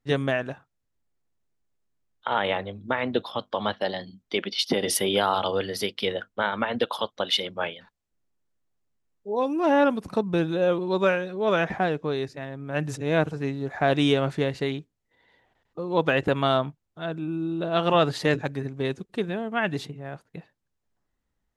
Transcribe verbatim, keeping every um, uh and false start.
تجمع له. اه يعني ما عندك خطة مثلا تبي تشتري سيارة ولا زي كذا؟ ما ما عندك خطة لشيء معين؟ والله أنا متقبل آه، وضع وضع الحالي كويس، يعني ما عندي سيارتي الحالية ما فيها شيء، وضعي تمام، الأغراض اشتريت حقت البيت وكذا، ما عندي شيء، عرفت كيف.